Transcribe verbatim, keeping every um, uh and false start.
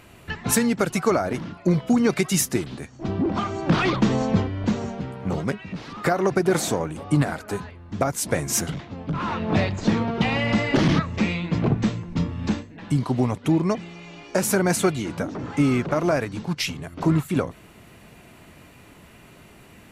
Segni particolari, un pugno che ti stende. Nome, Carlo Pedersoli, in arte, Bud Spencer. Incubo notturno, essere messo a dieta e parlare di cucina con i filò.